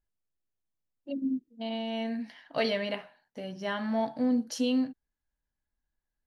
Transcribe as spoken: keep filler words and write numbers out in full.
Bien. Oye, mira, te llamo un chin